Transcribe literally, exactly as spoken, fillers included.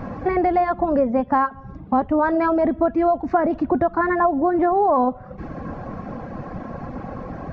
naendelea kuongezeka. Watu wanne wameripotiwa kufariki kutokana na ugonjwa huo